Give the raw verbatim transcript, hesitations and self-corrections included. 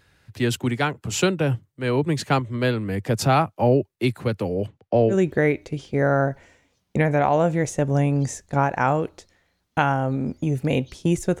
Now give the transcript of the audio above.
bliver skudt i gang på søndag med åbningskampen mellem Qatar og Ecuador. Og really great to hear, you know, that all of your siblings got out. Um, you've made peace with